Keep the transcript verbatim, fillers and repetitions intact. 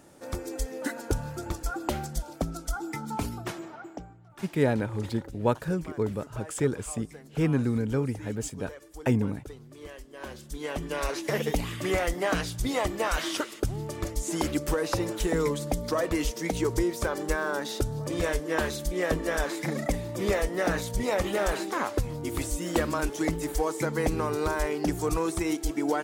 ꯃꯤ ꯀꯌꯥꯅ ꯍꯧꯖꯤꯛ ꯋꯥꯈꯜꯒꯤ ꯑꯣꯏꯕ ꯍꯛꯁꯦꯜ ꯑꯁꯤ ꯍꯦꯟꯅ ꯂꯨꯅ ꯂꯧꯔꯤ ꯍꯥꯏꯕꯁꯤꯗ ꯑꯩ ꯅꯨꯡꯉꯥꯏ꯫ See depression kills. Try this streak, your babe some nash. Me and nash, me and nash, me and nash, me and nash. If you see a man twenty-four seven online, if you know say he be one.